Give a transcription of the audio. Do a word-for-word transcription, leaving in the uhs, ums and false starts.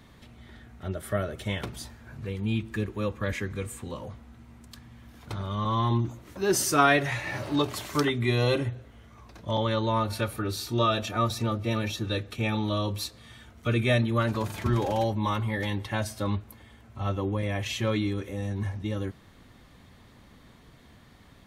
on the front of the cams. They need good oil pressure, good flow. Um, this side looks pretty good all the way along except for the sludge. I don't see no damage to the cam lobes, but again, you want to go through all of them on here and test them uh, the way I show you in the other